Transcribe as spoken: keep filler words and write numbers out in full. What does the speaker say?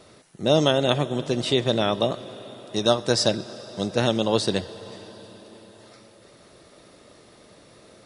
ما معنى حكم تنشيف الأعضاء إذا اغتسل وانتهى من غسله؟